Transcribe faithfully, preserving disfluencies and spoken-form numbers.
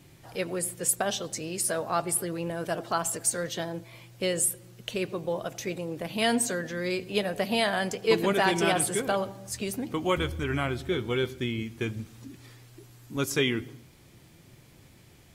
It was the specialty, so obviously we know that a plastic surgeon is capable of treating the hand surgery, you know, the hand, if in fact he has to spell, excuse me? But what if they're not as good? What if the, the let's say you're